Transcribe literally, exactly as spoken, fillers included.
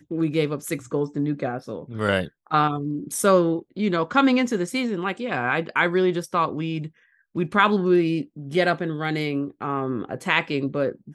we gave up six goals to Newcastle. Right. Um. So, you know, coming into the season, like, yeah, I I really just thought we'd we'd probably get up and running, um, attacking, but